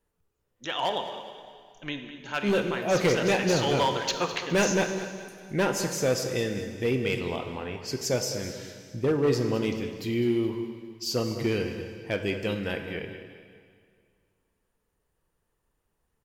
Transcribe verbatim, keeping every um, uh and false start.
Yeah, all of them. I mean, how do you no, define okay, success? Not, they no, sold no. all their tokens. Not, not, not success in they made a lot of money. Success in they're raising money to do some good. Have they done that good?